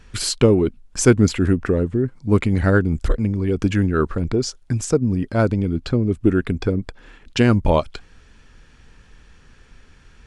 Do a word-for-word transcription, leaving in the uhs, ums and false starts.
"Stow it," said Mister Hoopdriver, looking hard and threateningly at the junior apprentice, and suddenly adding in a tone of bitter contempt, "Jam pot."